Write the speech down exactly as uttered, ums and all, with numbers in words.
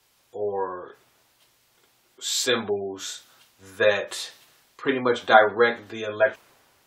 or symbols that pretty much direct the elect